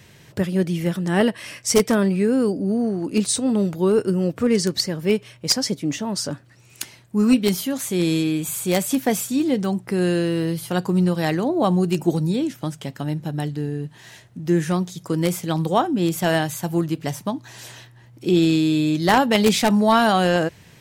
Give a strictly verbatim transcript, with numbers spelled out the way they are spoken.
Période hivernale, c'est un lieu où ils sont nombreux, où on peut les observer, et ça c'est une chance. Oui, oui, bien sûr, c'est c'est assez facile. Donc euh, sur la commune d'Orée-Allons, au hameau des Gourniers, je pense qu'il y a quand même pas mal de de gens qui connaissent l'endroit, mais ça ça vaut le déplacement. Et là, ben les chamois, euh,